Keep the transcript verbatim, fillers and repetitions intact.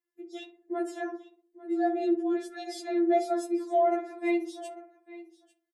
Ματιά, δηλαδή που είστε σε μέσα στη χώρα του Βέγγισος.